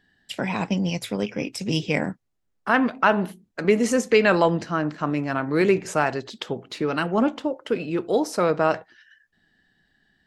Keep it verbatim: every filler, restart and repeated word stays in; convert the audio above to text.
for having me. It's really great to be here. I'm, I'm, I mean, this has been a long time coming, and I'm really excited to talk to you. And I want to talk to you also about